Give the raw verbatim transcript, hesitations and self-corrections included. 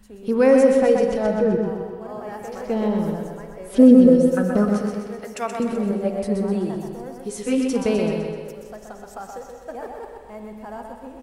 He wears a faded taboo, scan, sleeveless and belted, and dropping from the neck to the knee, his feet are bare.